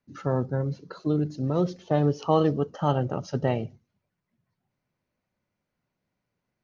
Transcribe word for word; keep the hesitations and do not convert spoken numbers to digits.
Programs included the most famous Hollywood talent of the day.